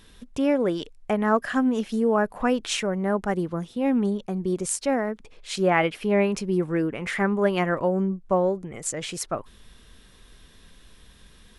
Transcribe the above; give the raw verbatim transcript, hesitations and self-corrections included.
dearly, and I'll come if you are quite sure nobody will hear me and be disturbed," she added, fearing to be rude and trembling at her own boldness as she spoke.